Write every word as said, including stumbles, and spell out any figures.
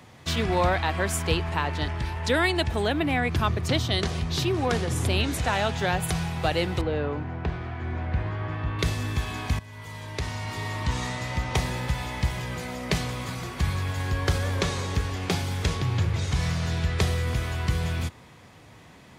she wore at her state pageant. During the preliminary competition, she wore the same style dress, but in blue.